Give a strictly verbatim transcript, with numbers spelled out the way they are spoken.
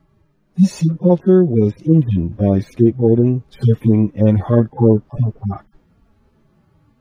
D C culture was engined by skateboarding, surfing, and hardcore punk rock.